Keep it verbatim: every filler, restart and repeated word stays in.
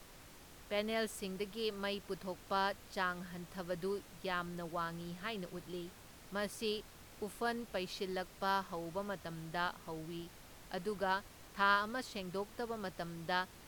ꯄꯦꯅꯦꯜꯁꯤꯡꯗꯒꯤ ꯃꯩ ꯄꯨꯊꯣꯛꯄ ꯆꯥꯡ ꯍꯟꯊꯕꯗꯨ ꯌꯥꯝꯅ ꯋꯥꯡꯢ ꯍꯥꯏꯅ ꯎꯠꯂꯤ, ꯃꯁꯤ ꯎꯐꯟ ꯄꯩꯁꯤꯜꯂꯛꯄ ꯍꯧꯕ ꯃꯇꯝꯗ ꯍꯧꯢ ꯑꯗꯨꯒ ꯊꯥ ꯑꯃ ꯁꯦꯡꯗꯣꯛꯇꯕ ꯃꯇꯝꯗ